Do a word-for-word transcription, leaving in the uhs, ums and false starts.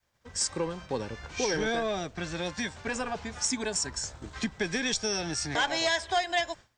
Скромен подарък. Що? Презерватив? Презерватив, сигурен секс. Ти педери ще да не си не. Абе, аз той им рекох.